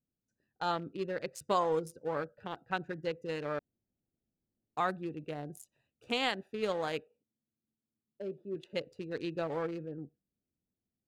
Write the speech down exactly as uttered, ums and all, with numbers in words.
um, either exposed or con contradicted or argued against can feel like a huge hit to your ego or even